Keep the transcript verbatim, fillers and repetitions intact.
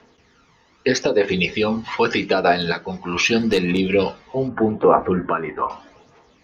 Esta definición fue citada en la conclusión del libro "Un punto azul pálido".